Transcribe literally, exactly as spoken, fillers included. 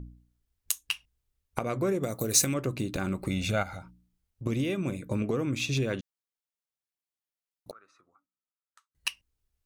Abagore bakoresa emotoka itaano kwijaha. Buri emwe omugore omushiija yagikolesebwa.